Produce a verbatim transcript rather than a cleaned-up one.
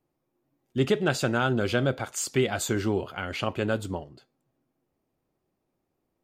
L'équipe nationale n'a jamais participé à ce jour à un championnat du monde.